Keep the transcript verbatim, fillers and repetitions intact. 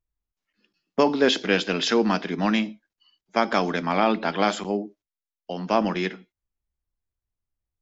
Poc després del seu matrimoni, va caure malalt a Glasgow, on va morir.